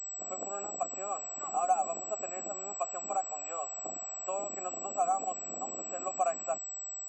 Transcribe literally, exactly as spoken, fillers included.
Fue por una pasión. Ahora vamos a tener esa misma pasión para con Dios. Todo lo que nosotros hagamos, vamos a hacerlo para exaltar